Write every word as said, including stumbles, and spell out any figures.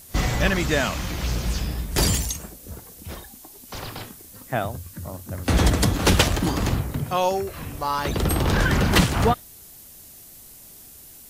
Enemy down. Hell. Oh, never mind. Oh my god.